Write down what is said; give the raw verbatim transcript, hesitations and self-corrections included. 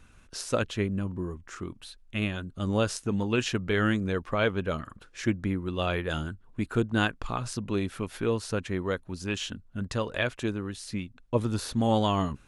such a number of troops, and unless the militia bearing their private arms should be relied on, we could not possibly fulfill such a requisition until after the receipt of the small arms